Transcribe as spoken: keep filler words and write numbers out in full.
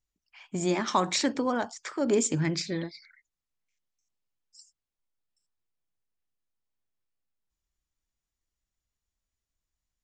盐好吃多了，特别喜欢吃。